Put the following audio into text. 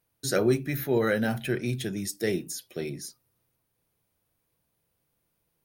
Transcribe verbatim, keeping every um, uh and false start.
A week before and after each of these dates, please.